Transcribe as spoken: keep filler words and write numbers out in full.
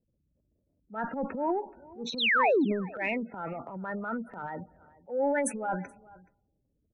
My pawpaw, which in Greek means grandfather on my mum's side, always loved